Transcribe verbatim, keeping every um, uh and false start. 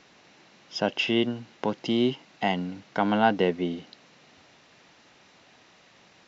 Sachin Potti and Kamaladevi